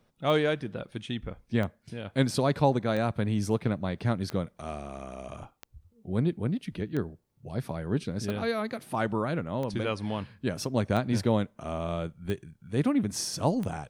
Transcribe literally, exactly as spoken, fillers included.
Oh, yeah, I did that for cheaper. Yeah. Yeah. And so I call the guy up, and he's looking at my account, and he's going, uh, when did when did you get your Wi-Fi originally? I said, yeah. I, I got fiber, I don't know. two thousand one. Yeah, something like that. And he's going, uh, they, they don't even sell that